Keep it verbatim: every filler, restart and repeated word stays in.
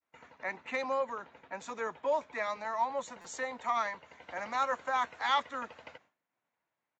and came over, and so they're both down there almost at the same time. And a matter of fact, after